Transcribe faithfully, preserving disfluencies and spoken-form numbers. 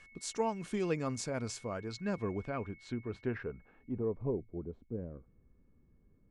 But strong feeling unsatisfied is never without its superstition, either of hope or despair.